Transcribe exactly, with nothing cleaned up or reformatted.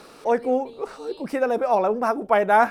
โอ้ยกูกูคิดอะไรไม่ออกแล้วมึงพากูไปนะ